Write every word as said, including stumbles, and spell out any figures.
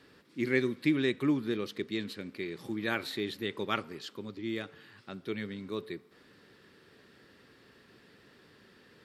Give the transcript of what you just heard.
irreductible club de los que piensan que jubilarse es de cobardes, como diría Antonio Mingote.